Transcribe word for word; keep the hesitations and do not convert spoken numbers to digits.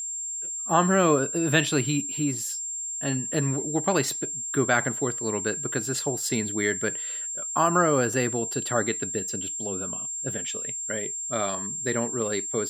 Amuro eventually he he's and and we'll probably sp- go back and forth a little bit because this whole scene's weird, but Amuro is able to target the bits and just blow them up eventually, right? Um, they don't really pose